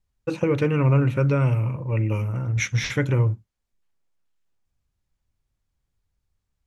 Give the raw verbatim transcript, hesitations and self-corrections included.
كانت حلوة تاني رمضان اللي فات ده، ولا مش مش فاكر أوي.